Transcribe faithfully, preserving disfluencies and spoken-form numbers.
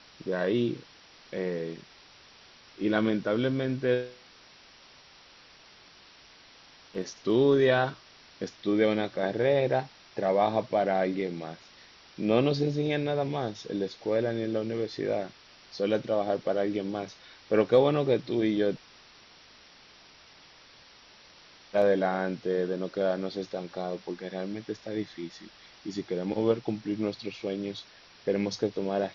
de ahí. Eh, y lamentablemente estudia, estudia una carrera, trabaja para alguien más. No nos enseñan nada más en la escuela ni en la universidad, solo a trabajar para alguien más. Pero qué bueno que tú y yo adelante, de no quedarnos estancados, porque realmente está difícil. Y si queremos ver cumplir nuestros sueños, tenemos que tomar